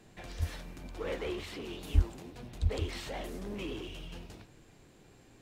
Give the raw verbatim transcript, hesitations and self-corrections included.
Where they see you, they send me.